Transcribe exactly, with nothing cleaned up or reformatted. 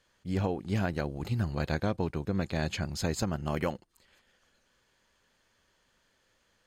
二號，以下由胡天恒為大家報道今日嘅詳細新聞內容。